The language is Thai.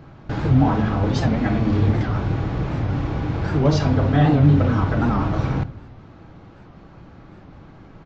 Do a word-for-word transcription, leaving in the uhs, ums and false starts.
คุณหมออย่าหาว่าที่ฉันเป็นงานอย่างนี้เลยนะครับคือว่าฉันกับแม่ยังมีปัญหากันมานานแล้วครับ